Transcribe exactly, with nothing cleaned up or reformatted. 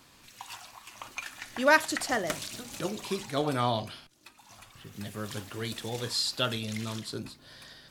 You have to tell him. Don't keep going on. Should never have agreed to all this studying nonsense.